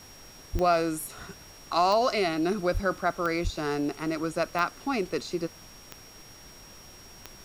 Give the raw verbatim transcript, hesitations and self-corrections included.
was all in with her preparation, and it was at that point that she